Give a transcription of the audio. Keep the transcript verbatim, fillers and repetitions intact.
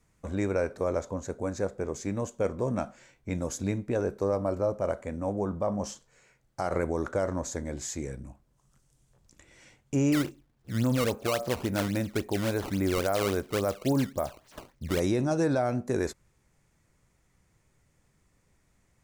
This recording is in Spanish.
nos libra de todas las consecuencias, pero sí nos perdona y nos limpia de toda maldad para que no volvamos a revolcarnos en el cieno. Y número cuatro, finalmente, cómo eres liberado de toda culpa. De ahí en adelante, después